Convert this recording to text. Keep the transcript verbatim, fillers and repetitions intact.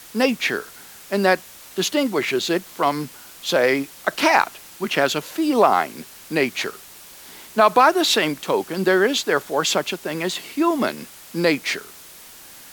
nature, and that distinguishes it from, say, a cat, which has a feline nature. Now, by the same token, there is therefore such a thing as human nature.